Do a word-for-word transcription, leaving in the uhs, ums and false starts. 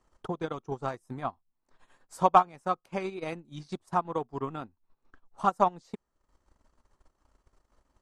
토대로 조사했으며 서방에서 케이엔 이십삼으로 부르는 화성 십